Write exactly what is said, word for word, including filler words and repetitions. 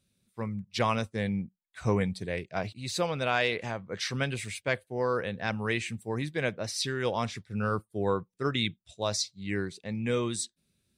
from Jonathan Cohen today. Uh, he's someone that I have a tremendous respect for and admiration for. He's been a, a serial entrepreneur for thirty plus years and knows